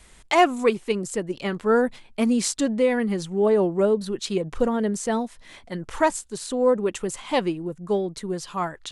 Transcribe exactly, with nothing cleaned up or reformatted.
"Everything," said the emperor, and he stood there in his royal robes which he had put on himself, and pressed the sword which was heavy with gold to his heart.